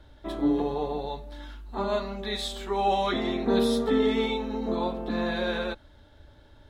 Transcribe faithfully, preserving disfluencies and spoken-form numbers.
and destroying the sting of death.